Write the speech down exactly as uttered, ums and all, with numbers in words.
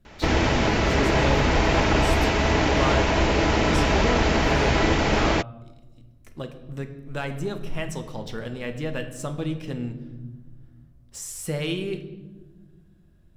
Like the, the idea of cancel culture and the idea that somebody can say